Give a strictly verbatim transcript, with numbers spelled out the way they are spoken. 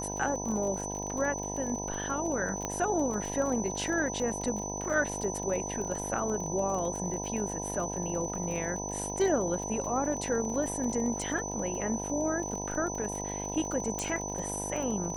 its utmost breadth and power, so overfilling the church as to burst its way through the solid walls and diffuse itself in the open air. Still, if the auditor listened intently and for the purpose, he could detect the same